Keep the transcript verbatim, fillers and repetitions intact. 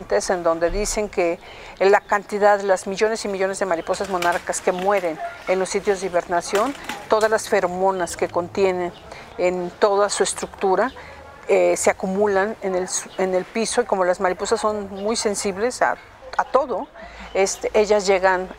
en donde dicen que la cantidad, las millones y millones de mariposas monarcas que mueren en los sitios de hibernación, todas las feromonas que contienen en toda su estructura, eh, se acumulan en el, en el piso, y como las mariposas son muy sensibles a, a todo, este, ellas llegan